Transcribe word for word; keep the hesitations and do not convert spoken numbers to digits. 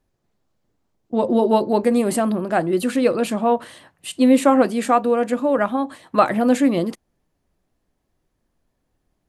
我我我我跟你有相同的感觉，就是有的时候因为刷手机刷多了之后，然后晚上的睡眠就